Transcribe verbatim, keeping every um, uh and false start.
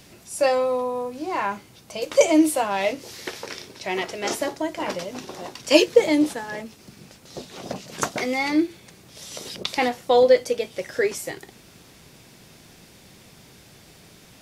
So, yeah, tape the inside. Try not to mess up like I did, but tape the inside. And then kind of fold it to get the crease in it.